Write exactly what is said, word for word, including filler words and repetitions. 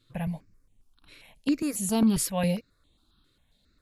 Idi iz zemlje svoje